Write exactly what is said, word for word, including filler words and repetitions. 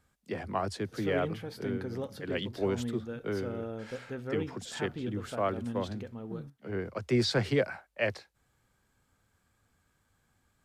ja, meget tæt på hjertet, øh, eller i brystet. Øh, det er jo potentielt livsfarligt for hende. Øh, og det er så her, at